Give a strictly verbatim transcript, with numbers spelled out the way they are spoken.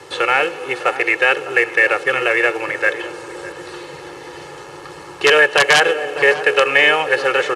personal y facilitar la integración en la vida comunitaria. Quiero destacar que este torneo es el resultado